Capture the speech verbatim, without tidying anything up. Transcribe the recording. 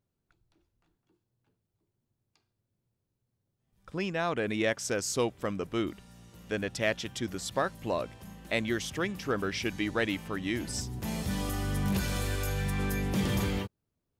Clean out any excess soap from the boot, then attach it to the spark plug, and your string trimmer should be ready for use.